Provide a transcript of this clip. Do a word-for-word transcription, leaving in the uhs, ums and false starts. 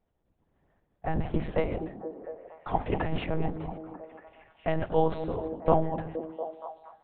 And he said, confidentiality, and also don't